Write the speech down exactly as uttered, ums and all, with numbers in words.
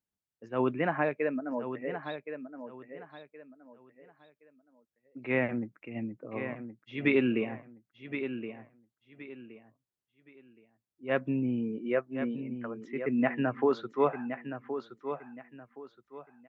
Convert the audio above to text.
زود لنا حاجه كده ما انا ما زود لنا حاجه كده ما انا ما زود لنا حاجه كده ما انا ما زود لنا حاجه كده ما انا ما قلتهاش. جامد جامد اه جامد جي بي ال يعني جي بي ال يعني جي بي ال يعني جي بي ال يعني يا ابني يا ابني انت نسيت ان احنا فوق سطوح ان احنا فوق سطوح ان احنا فوق سطوح